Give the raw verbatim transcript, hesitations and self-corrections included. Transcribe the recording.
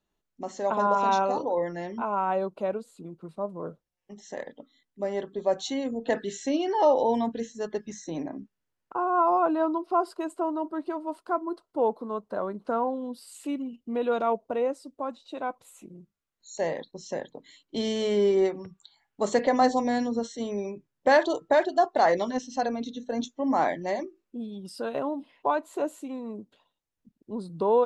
Maceió faz bastante Ah, calor, né? ah, eu quero sim, por favor. Certo. Banheiro privativo, quer piscina ou não precisa ter piscina? Ah, olha, eu não faço questão não, porque eu vou ficar muito pouco no hotel. Então, se melhorar o preço, pode tirar a piscina. Certo, certo. E você quer mais ou menos assim, perto, perto da praia, não necessariamente de frente para o mar, né? Isso, é um, pode ser assim, uns dois